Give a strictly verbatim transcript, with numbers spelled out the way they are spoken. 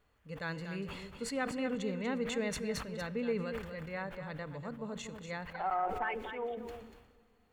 ਗੀਤਾਂਜਲੀ, ਤੁਸੀਂ ਆਪਣੇ ਰੁਝੇਵਿਆਂ ਵਿੱਚੋਂ ਐਸ ਬੀ ਐਸ ਪੰਜਾਬੀ ਲਈ ਵਕਤ ਕੱਢਿਆ, ਤੁਹਾਡਾ ਬਹੁਤ ਬਹੁਤ ਸ਼ੁਕਰੀਆ। Thank you.